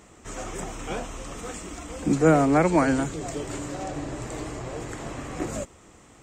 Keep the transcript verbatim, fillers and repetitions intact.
Да, нормально.